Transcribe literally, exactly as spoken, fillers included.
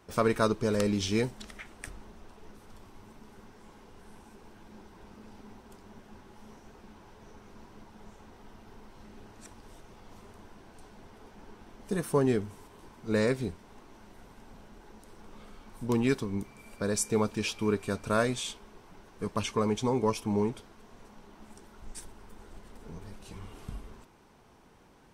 fabricado pela L G. Telefone leve, bonito, parece ter uma textura aqui atrás. Eu particularmente não gosto muito.